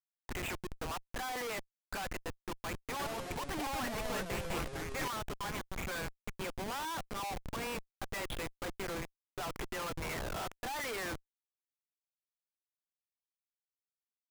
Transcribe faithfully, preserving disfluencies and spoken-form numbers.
Еще будем Австралии, как это все пойдет. Вот они планировали этой идеи. Фирма на тот момент уже не была, но мы, опять же, эксплуатируем за пределами Австралии.